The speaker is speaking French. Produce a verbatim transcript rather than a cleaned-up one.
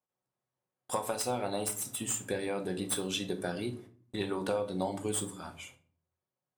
Professeur à l'Institut supérieur de liturgie de Paris, il est l'auteur de nombreux ouvrages.